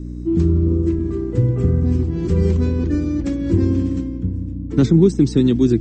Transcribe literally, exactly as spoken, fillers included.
Нашим гостем сегодня будет